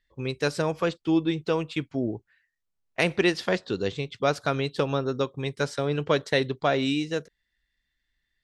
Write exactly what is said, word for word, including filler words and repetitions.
Documentação faz tudo, então, tipo, a empresa faz tudo. A gente basicamente só manda documentação e não pode sair do país.